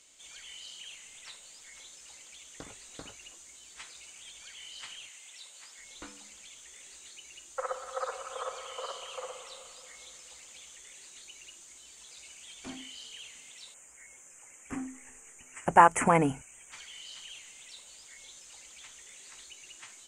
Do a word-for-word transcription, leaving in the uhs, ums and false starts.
About twenty.